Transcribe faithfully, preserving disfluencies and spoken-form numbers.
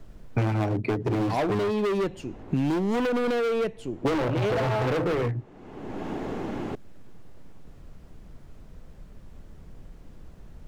ఆవు నెయ్యి వేయచ్చు, నువ్వుల నూనె వేయచ్చు,